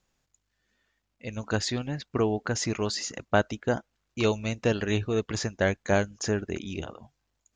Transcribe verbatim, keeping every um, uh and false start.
En ocasiones provoca cirrosis hepática y aumenta el riesgo de presentar cáncer de hígado.